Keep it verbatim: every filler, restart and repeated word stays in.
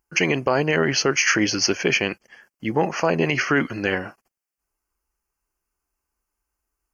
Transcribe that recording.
Searching in binary search trees is efficient, you won't find any fruit in there.